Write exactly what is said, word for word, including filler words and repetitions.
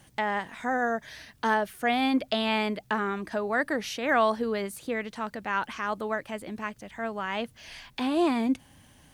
uh, her uh, friend and um, co-worker, Cheryl, who is here to talk about how the work has impacted her life. And